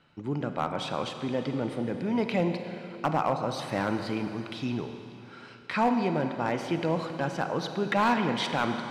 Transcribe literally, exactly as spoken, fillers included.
Ein wunderbarer Schauspieler, den man von der Bühne kennt, aber auch aus Fernsehen und Kino. Kaum jemand weiß jedoch, dass er aus Bulgarien stammt